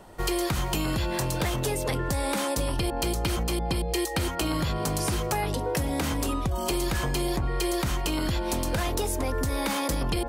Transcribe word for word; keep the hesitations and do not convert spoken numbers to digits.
Super iklim. You, you, you, like it's magnetic.